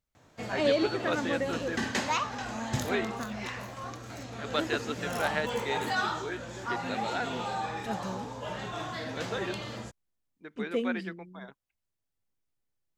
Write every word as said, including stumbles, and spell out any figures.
É ele que tá namorando. Torcer... Oi? Eu passei a torcer pra Red Kennedy depois, que ele tava lá. Uhum. Foi só isso. Depois Entendi. Eu parei de acompanhar.